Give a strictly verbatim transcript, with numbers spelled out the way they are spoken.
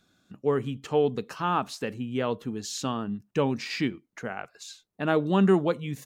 Or he told the cops that he yelled to his son, "Don't shoot, Travis." And I wonder what you